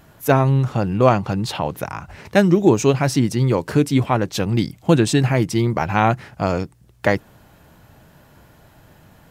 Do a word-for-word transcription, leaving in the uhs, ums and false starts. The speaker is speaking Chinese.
脏、很乱、很吵杂。但如果说它是已经有科技化的整理，或者是它已经把它呃改。